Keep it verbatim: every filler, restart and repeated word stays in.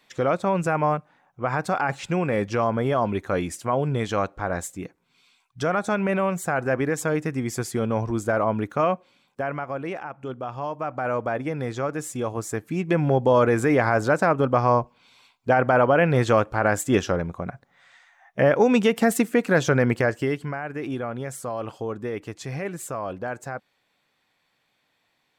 مشکلات اون زمان و حتی اکنون جامعه آمریکایی است و اون نژاد پرستیه. جاناتان منون، سردبیر سایت دویست و سی و نه روز در آمریکا، در مقاله عبدالبها و برابری نژاد سیاه و سفید به مبارزه حضرت عبدالبها در برابر نژاد پرستی اشاره میکنن. او میگه کسی فکرش رو نمیکرد که یک مرد ایرانی سال خورده که چهل سال در تب...